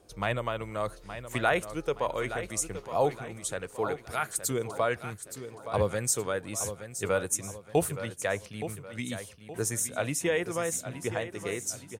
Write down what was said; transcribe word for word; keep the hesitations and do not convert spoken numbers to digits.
Meiner Meinung nach. Vielleicht wird er bei euch ein bisschen brauchen, um seine volle Pracht zu entfalten, aber wenn es soweit ist, ihr werdet ihn hoffentlich gleich lieben wie ich. Das ist Alicia Edelweiss, Behind the Gates.